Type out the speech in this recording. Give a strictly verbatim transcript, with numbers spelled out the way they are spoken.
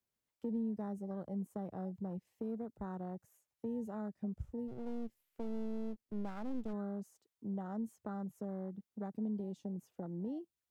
giving you guys a little insight of my favorite products. These are completely free, non-endorsed, non-sponsored recommendations from me.